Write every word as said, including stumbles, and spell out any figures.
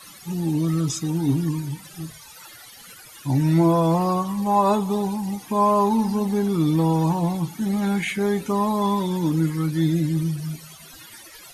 ورسوله أما بعد فأعوذ بالله من الشيطان الرجيم